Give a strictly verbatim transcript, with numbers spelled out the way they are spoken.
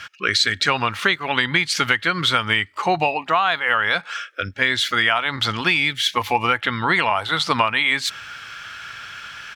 Police say Tillman frequently meets the victims in the Cobalt Drive area and pays for the items and leaves before the victim realizes the money is